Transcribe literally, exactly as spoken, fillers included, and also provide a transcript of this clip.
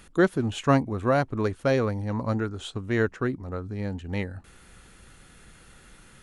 Griffin's strength was rapidly failing him under the severe treatment of the engineer.